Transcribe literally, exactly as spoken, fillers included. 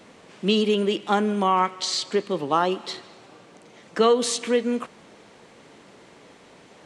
meeting the unmarked strip of light, ghost-ridden